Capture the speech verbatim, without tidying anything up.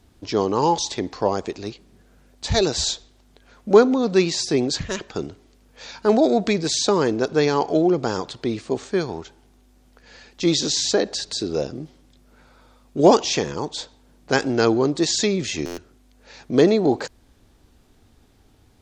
John asked him privately, "Tell us, when will these things happen? And what will be the sign that they are all about to be fulfilled?" Jesus said to them, "Watch out that no one deceives you. Many will come